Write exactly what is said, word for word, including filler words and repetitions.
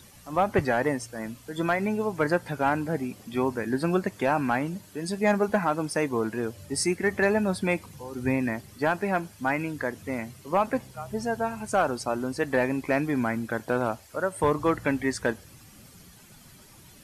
हम वहाँ पे जा रहे हैं इस टाइम। तो जो माइनिंग है वो बड़ा थकान भरी जॉब है। लुजंग बोलता क्या माइन? प्रिंस ऑफ यान बोलता हाँ तुम सही बोल रहे हो। जो सीक्रेट ट्रेल है ना उसमें एक और वेन है जहाँ पे हम माइनिंग करते हैं। तो वहाँ पे काफी ज्यादा हजारों सालों से ड्रैगन क्लैन भी माइन करता था और अब फोर गॉड कंट्रीज कर